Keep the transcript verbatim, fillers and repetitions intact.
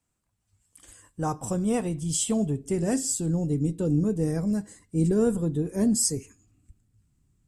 La première édition de Télès selon des méthodes modernes est l'œuvre de Hensée.